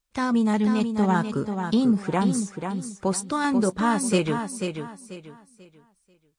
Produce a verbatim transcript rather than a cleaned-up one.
ターミナルネットワーク、インフランス、ポスト&パーセル。